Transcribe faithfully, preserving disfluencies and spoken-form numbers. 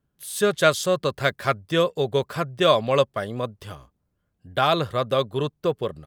ମତ୍ସ୍ୟଚାଷ ତଥା ଖାଦ୍ୟ ଓ ଗୋଖାଦ୍ୟ ଅମଳ ପାଇଁ ମଧ୍ୟ ଡାଲ୍ ହ୍ରଦ ଗୁରୁତ୍ୱପୂର୍ଣ୍ଣ ।